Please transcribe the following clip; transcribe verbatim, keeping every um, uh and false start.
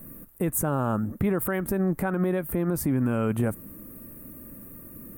It's um Peter Frampton kind of made it famous, even though Jeff